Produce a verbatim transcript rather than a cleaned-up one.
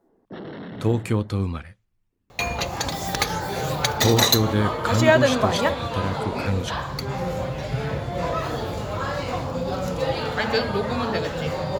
東京と生まれ、東京で看護師として働く彼女。あれ、録音되겠지